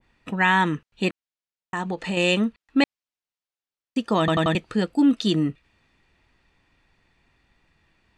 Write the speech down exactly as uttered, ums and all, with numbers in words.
กรามเฮ็ดราคาบ่แพงแม่ที่ก่อนเฮ็ดเพื่อกุ้มกิน